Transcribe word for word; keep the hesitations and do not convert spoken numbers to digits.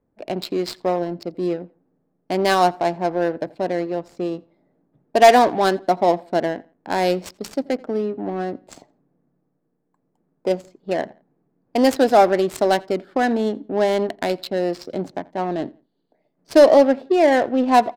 and choose scroll into view. And now if I hover over the footer, you'll see, but I don't want the whole footer. I specifically want this here. And this was already selected for me when I chose Inspect Element. So over here, we have